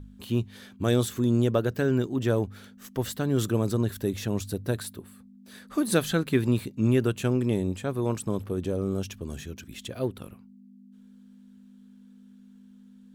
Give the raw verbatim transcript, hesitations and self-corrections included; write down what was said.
mają swój niebagatelny udział w powstaniu zgromadzonych w tej książce tekstów. Choć za wszelkie w nich niedociągnięcia wyłączną odpowiedzialność ponosi oczywiście autor.